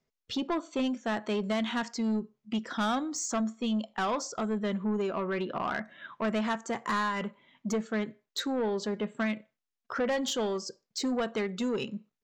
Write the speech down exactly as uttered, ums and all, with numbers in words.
people think that they then have to become something else other than who they already are, or they have to add different tools or different credentials to what they're doing.